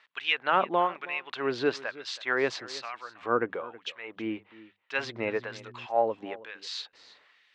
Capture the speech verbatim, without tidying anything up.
but he had not long been able to resist that mysterious and sovereign vertigo, which may be designated as the call of the abyss.